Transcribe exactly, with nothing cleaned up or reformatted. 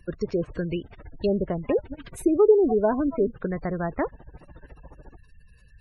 గుర్తు చేస్తుంది. ఎందుకంటే శివుడిని వివాహం చేసుకున్న తరువాత